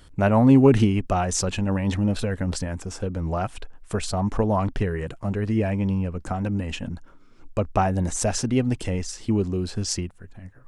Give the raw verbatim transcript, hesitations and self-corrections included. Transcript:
Not only would he, by such an arrangement of circumstances, have been left for some prolonged period under the agony of a condemnation, but by the necessity of the case he would lose his seat for Tancred.